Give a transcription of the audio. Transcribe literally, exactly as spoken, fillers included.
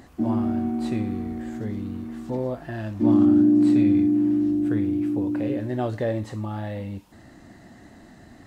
One, two, three, four, and one, two, three, four. Okay, and then I was going into my